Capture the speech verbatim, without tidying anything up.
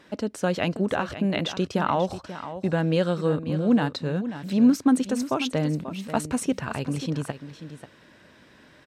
Solch ein Gutachten entsteht ja auch über mehrere Monate. Wie muss man sich das vorstellen? Was passiert da eigentlich in dieser